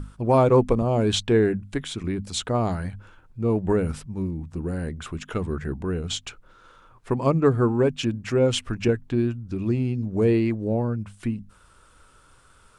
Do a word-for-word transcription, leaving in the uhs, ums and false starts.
The wide-open eyes stared fixedly at the sky. No breath moved the rags which covered her breast. From under her wretched dress projected the lean, way-worn feet.